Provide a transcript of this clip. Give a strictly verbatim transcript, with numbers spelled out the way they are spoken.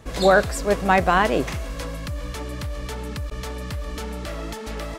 works with my body.